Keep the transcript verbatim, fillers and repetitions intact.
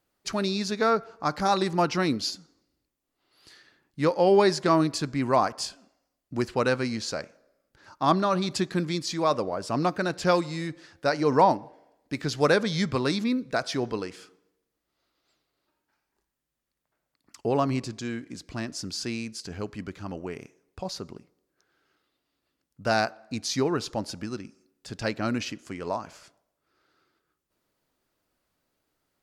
twenty years ago, I can't live my dreams. You're always going to be right with whatever you say. I'm not here to convince you otherwise. I'm not going to tell you that you're wrong, because whatever you believe in, that's your belief. All I'm here to do is plant some seeds to help you become aware, possibly, that it's your responsibility to take ownership for your life.